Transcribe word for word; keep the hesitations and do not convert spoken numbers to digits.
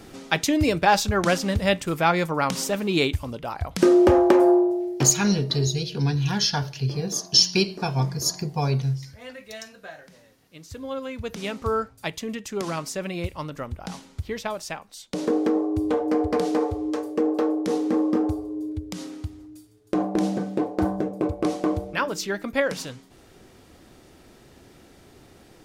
I tuned the Ambassador Resonant Head to a value of around seventy-eight on the dial. Es handelte sich um ein herrschaftliches, spätbarockes Gebäude. And again, the batter head. And similarly with the Emperor, I tuned it to around seventy-eight on the drum dial. Here's how it sounds. Now let's hear a comparison.